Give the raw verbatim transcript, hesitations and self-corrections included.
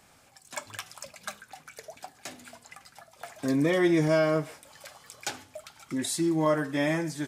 And there you have your seawater gans.